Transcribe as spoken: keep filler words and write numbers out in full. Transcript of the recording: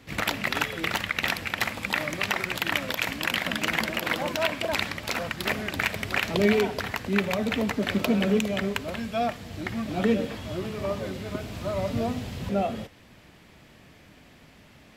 అలాగే ఈ ward councillor చుక్క నవీన్ గారు నవీన్